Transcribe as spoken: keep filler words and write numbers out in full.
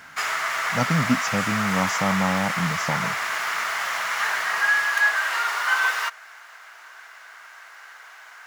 Nothing beats having Ras Malai in the summer.